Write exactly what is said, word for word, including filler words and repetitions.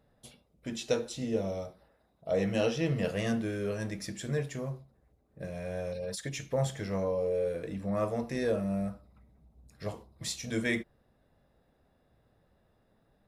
petit à petit à, à émerger, mais rien de rien d'exceptionnel, tu vois. Euh, est-ce que tu penses que genre euh, ils vont inventer un genre si tu devais